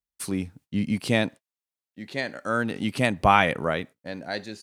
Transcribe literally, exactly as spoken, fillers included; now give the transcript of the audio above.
flee. You you can't you can't earn it. You can't buy it, right? And I just